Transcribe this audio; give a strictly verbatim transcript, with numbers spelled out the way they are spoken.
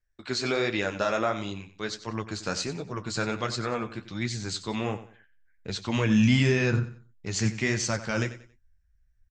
que se lo deberían dar a Lamine, pues por lo que está haciendo, por lo que está en el Barcelona, lo que tú dices, es como, es como el líder, es el que saca,